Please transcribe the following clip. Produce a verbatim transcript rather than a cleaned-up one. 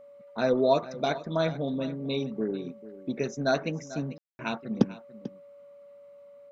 I walked back to my home in Maybury because nothing seemed to be happening.